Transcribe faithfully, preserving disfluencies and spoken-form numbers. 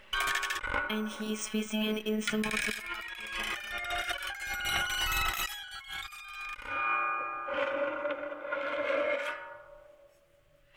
And he's facing an insurmountable.